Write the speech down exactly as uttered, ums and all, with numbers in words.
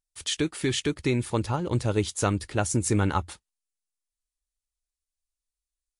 Stück für Stück den Frontalunterricht samt Klassenzimmern ab.